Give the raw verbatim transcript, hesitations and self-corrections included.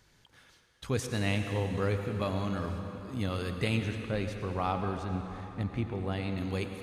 twist an ankle, break a bone, or, you know, a dangerous place for robbers and, and people laying in wait